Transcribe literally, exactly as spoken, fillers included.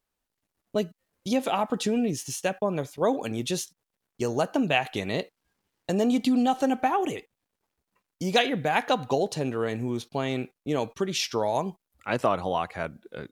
like, you have opportunities to step on their throat and you just, you let them back in it and then you do nothing about it. You got your backup goaltender in who was playing, you know, pretty strong. I thought Halak had a,